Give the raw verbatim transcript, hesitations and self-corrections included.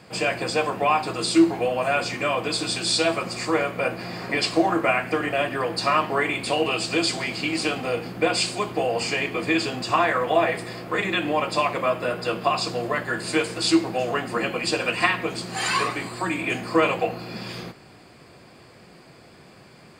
Tech has ever brought to the Super Bowl, and as you know, this is his seventh trip, and his quarterback, thirty-nine-year-old Tom Brady, told us this week he's in the best football shape of his entire life. Brady didn't want to talk about that uh, possible record fifth the Super Bowl ring for him, but he said if it happens, it'll be pretty incredible.